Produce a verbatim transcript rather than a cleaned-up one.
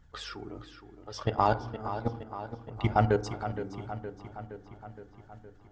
Volksschule, das Real, Real, Real, die Handels, die Handels, die Handels, die Handels, die Handels, die Handels, die Handels.